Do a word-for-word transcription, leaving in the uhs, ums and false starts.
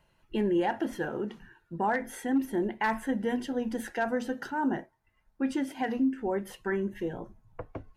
In the episode, Bart Simpson accidentally discovers a comet, which is heading towards Springfield.